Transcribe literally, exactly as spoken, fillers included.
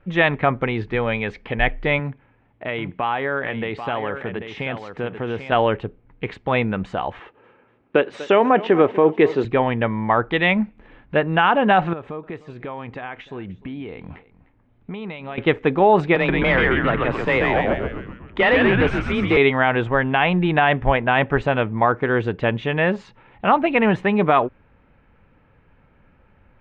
Gen company is doing is connecting a buyer and a seller for the chance to, for the seller to explain themselves. But so much of a focus is going to marketing that not enough of a focus is going to actually being. Meaning, like, if the goal is getting married, like a sale, getting to the speed dating round is where ninety-nine point nine percent of marketers' attention is. I don't think anyone's thinking about